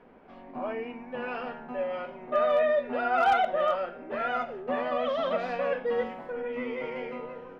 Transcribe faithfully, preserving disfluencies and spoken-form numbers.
Oi, na, na, na, na, na, na, now shall be free.